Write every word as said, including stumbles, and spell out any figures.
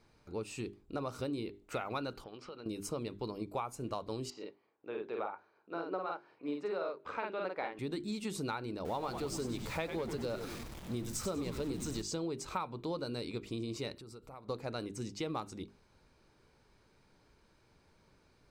过去，那么和你转弯的同侧的你侧面不容易刮蹭到东西，对对吧？那那么你这个判断的感觉的依据是哪里呢？往往就是你开过这个你的侧面和你自己身位差不多的那一个平行线，就是差不多开到你自己肩膀这里。